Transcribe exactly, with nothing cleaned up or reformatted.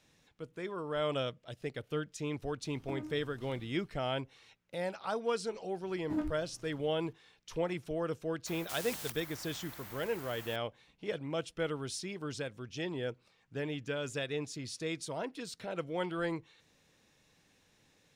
But they were around, a, I think, a thirteen, fourteen-point favorite going to UConn, and I wasn't overly impressed. They won twenty-four to fourteen. I think the biggest issue for Brennan right now, he had much better receivers at Virginia than he does at N C State, so I'm just kind of wondering